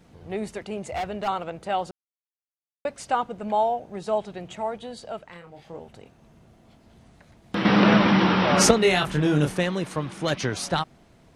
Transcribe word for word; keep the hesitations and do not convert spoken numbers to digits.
News thirteen's Evan Donovan tells us a quick stop at the mall resulted in charges of animal cruelty. Sunday afternoon, a family from Fletcher stopped